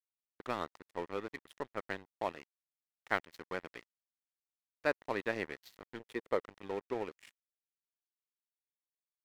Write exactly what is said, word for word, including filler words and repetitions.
A glance had told her that it was from her friend Polly, Countess of Weatherby. That Polly Davis, of whom she had spoken to Lord Dawlish.